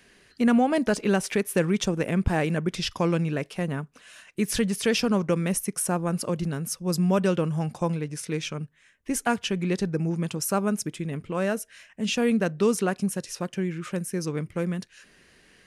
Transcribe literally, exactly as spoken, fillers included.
In a moment that illustrates the reach of the empire in a British colony like Kenya, its registration of domestic servants ordinance was modelled on Hong Kong legislation. This act regulated the movement of servants between employers, ensuring that those lacking satisfactory references of employment